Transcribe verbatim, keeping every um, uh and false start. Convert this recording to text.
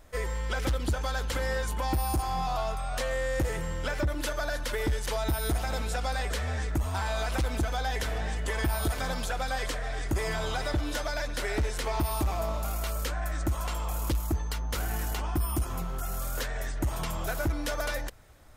Let them jabba like baseball. Hey, let them jabba like baseball. I let them jabba like, I let them jabba like, get it? I let them jabba like, yeah, I let them jabba like baseball. Let them jabba like.